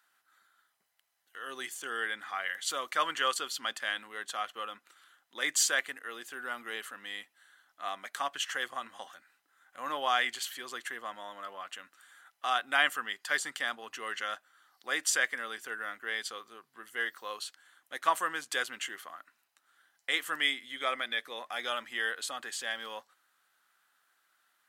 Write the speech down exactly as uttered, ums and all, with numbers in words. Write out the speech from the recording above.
early third and higher. So Kelvin Joseph's my ten. We already talked about him. Late second, early third round grade for me. Um, my comp is Trayvon Mullen. I don't know why. He just feels like Trayvon Mullen when I watch him. Uh, nine for me. Tyson Campbell, Georgia. Late second, early third round grade, so we're very close. My comp for him is Desmond Trufant. Eight for me. You got him at nickel. I got him here. Asante Samuel.